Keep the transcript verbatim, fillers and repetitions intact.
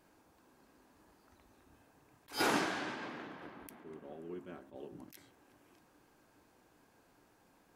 Do it all the way back all at once.